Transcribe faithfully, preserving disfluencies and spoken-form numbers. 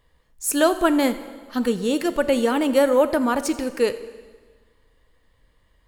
Slow பண்ணு, அங்க ஏகப்பட்ட யானைங்க ரோட்ட மறைச்சிட்டு இருக்கு.